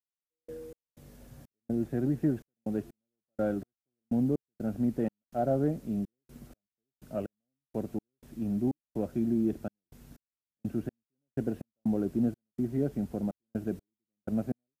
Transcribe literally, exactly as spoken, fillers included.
El servicio externo destinado para el resto del mundo se transmite en árabe, inglés, francés, alemán, portugués, hindú, suajili y español. En sus emisiones se presentan boletines de noticias, informaciones de política internacional